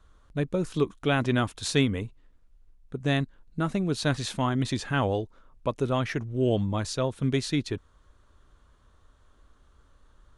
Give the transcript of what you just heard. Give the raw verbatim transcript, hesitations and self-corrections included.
They both looked glad enough to see me, but then nothing would satisfy Missus Howell but that I should warm myself and be seated.